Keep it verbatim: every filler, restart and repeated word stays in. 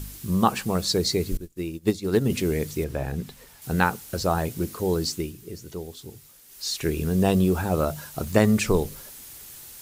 much more associated with the visual imagery of the event, and that, as I recall, is the is the dorsal stream. And then you have a, a ventral